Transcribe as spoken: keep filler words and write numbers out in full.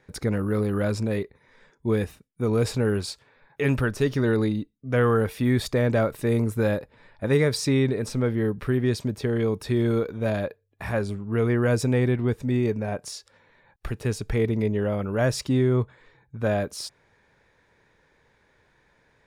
It's going to really resonate with the listeners. In particularly, there were a few standout things that I think I've seen in some of your previous material too that has really resonated with me, and that's participating in your own rescue. That's